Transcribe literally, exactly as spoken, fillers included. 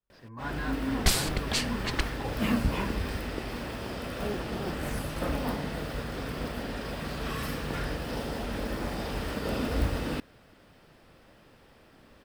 Semana.